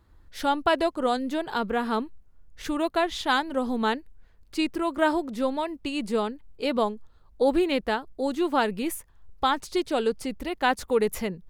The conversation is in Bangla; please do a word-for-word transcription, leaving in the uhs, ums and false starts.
সম্পাদক রঞ্জন আব্রাহাম, সুরকার শান রহমান, চিত্রগ্রাহক জোমন টি. জন এবং অভিনেতা অজু ভার্গিস পাঁচটি চলচ্চিত্রে কাজ করেছেন।